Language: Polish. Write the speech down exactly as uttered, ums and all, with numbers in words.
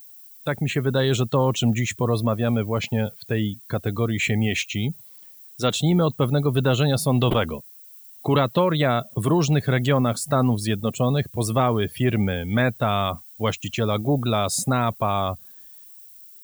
Tak mi się wydaje, że to, o czym dziś porozmawiamy, właśnie w tej kategorii się mieści. Zacznijmy od pewnego wydarzenia sądowego. Kuratoria w różnych regionach Stanów Zjednoczonych pozwały firmy Meta, właściciela Google'a, Snapa,